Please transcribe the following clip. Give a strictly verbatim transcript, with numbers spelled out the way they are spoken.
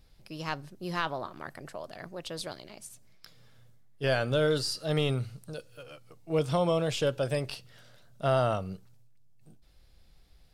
You have you have a lot more control there, which is really nice. Yeah, and there's, I mean, with home ownership, I think um,